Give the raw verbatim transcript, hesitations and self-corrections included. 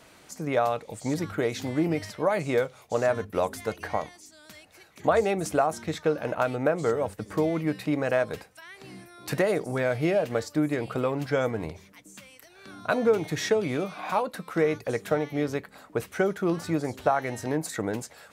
The art of music creation remixed right here on avid blogs dot com. My name is Lars Kischkel and I'm a member of the Pro Audio team at Avid. Today we are here at my studio in Cologne, Germany. I'm going to show you how to create electronic music with Pro Tools using plugins and instruments